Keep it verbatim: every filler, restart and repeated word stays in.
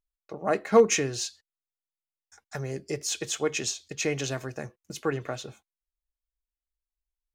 the right coaches, I mean, it's it switches. It changes everything. It's pretty impressive.